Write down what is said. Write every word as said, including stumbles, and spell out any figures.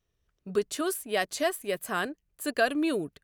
بہٕ چھُس یا چھَس یژھان ژٕ کر میوٗٹ۔